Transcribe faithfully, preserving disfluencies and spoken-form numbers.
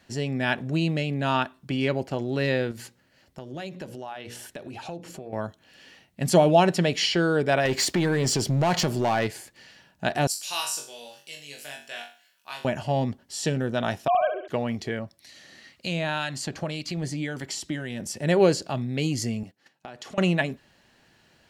that we may not be able to live the length of life that we hope for. And so I wanted to make sure that I experienced as much of life uh, as possible in the event that I went home sooner than I thought I was going to. And so twenty eighteen was a year of experience, and it was amazing. Uh, twenty nineteen